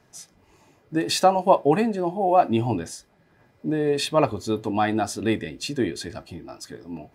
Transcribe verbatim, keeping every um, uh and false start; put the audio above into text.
で、下の方はオレンジの方は日本です。で、しばらくずっとマイナス ゼロてんいち という政策金利なんですけれども、